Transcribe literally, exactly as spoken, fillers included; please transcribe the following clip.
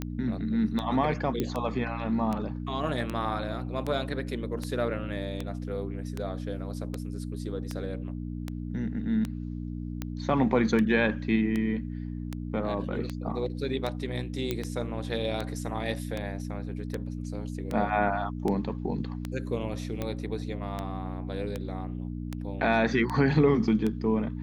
Mm, no, ma il campus alla fine non è male. No, non è male, ma poi anche perché il mio corso di laurea non è in altre università, cioè è una cosa abbastanza esclusiva di Salerno. Mm-mm. Stanno un po' di soggetti, però eh, soprattutto i dipartimenti che stanno, cioè, che stanno a F, stanno soggetti abbastanza particolari. Eh, appunto, appunto. Se conosci uno che tipo si chiama Bagliaro dell'anno. Un po'... Eh sì, quello è un soggettone.